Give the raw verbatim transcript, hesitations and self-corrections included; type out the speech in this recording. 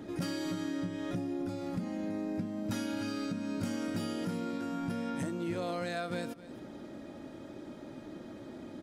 And you're everything.